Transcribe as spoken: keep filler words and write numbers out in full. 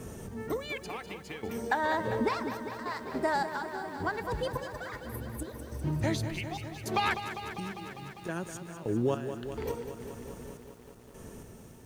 Who are you talking to? Uh, them. Uh, the uh, wonderful people. There's people. Spock! That's not what.